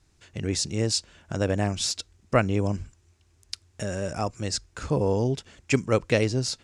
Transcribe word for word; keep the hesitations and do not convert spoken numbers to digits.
in recent years, and they've announced a brand new one. Uh, album is called Jump Rope Gazers,